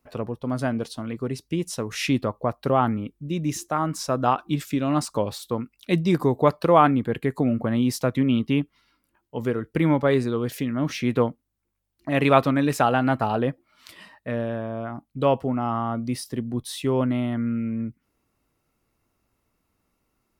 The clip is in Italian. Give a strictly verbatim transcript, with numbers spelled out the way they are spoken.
da Paul Thomas Anderson, Licorice Pizza, uscito a quattro anni di distanza da Il filo nascosto, e dico quattro anni perché comunque negli Stati Uniti, ovvero il primo paese dove il film è uscito, è arrivato nelle sale a Natale, eh, dopo una distribuzione mh,